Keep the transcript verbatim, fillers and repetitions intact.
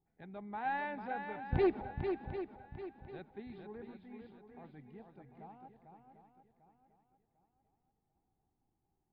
in the minds of the people, people, people, people that these liberties are the gift of God.